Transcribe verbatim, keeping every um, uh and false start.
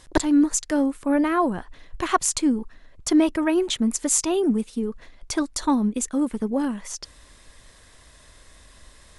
But I must go for an hour, perhaps two, to make arrangements for staying with you till Tom is over the worst."